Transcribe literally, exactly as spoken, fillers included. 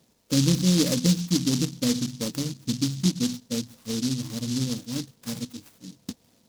Бидний identity build байдаг болон physically build байдаг хоёрын хоорондын угааг гаргаж ирсэн.